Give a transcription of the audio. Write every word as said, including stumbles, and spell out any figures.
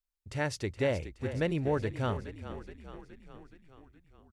fantastic day, with many more to come.